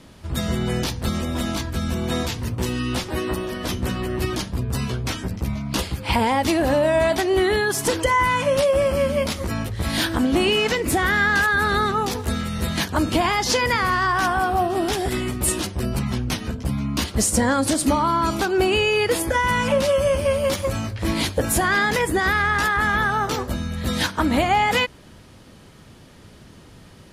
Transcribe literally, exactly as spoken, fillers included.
Have you heard the news today? I'm leaving town, I'm cashing out. This town's too small for me to stay. The time is now, I'm headed